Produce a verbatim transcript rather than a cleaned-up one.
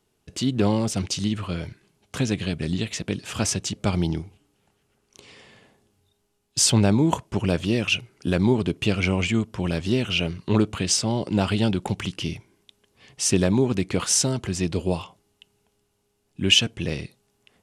dans un petit livre très agréable à lire qui s'appelle « Frassati parmi nous ». Son amour pour la Vierge, l'amour de Pier Giorgio pour la Vierge, on le pressent, n'a rien de compliqué. C'est l'amour des cœurs simples et droits. Le chapelet,